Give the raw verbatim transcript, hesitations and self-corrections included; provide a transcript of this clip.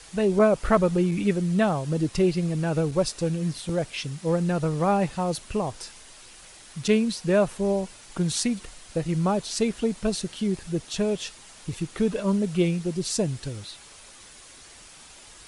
They were probably even now meditating another Western insurrection or another Rye House plot. James therefore conceived that he might safely persecute the Church if he could only gain the dissenters.